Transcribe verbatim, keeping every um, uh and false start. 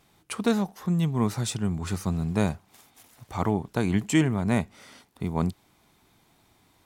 초대석 손님으로 사실은 모셨었는데 바로 딱 일주일 만에 원